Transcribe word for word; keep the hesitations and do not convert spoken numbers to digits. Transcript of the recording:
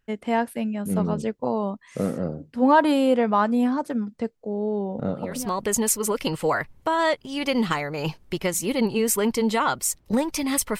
음, 대학생이었어가지고 응, 응, 동아리를 많이 하진 못했고 응, Your 그냥 small business was looking for, but you didn't hire me because you didn't use LinkedIn Jobs. LinkedIn has professionals